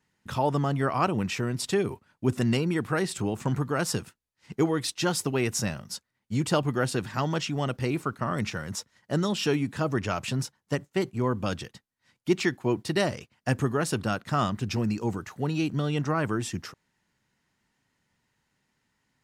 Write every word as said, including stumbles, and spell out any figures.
Call them on your auto insurance too with the Name Your Price tool from Progressive. It works just the way it sounds. You tell Progressive how much you want to pay for car insurance, and they'll show you coverage options that fit your budget. Get your quote today at Progressive dot com to join the over twenty-eight million drivers who... Tr-